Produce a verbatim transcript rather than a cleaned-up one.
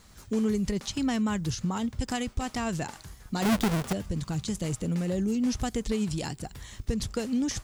unul dintre cei mai mari dușmani pe care îi poate avea. Marin Chiriță, pentru că acesta este numele lui, nu-și poate trăi viața, pentru că nu-și